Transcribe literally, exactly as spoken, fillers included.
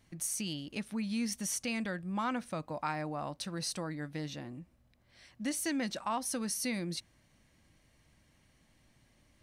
see if we use the standard monofocal I O L to restore your vision. This image also assumes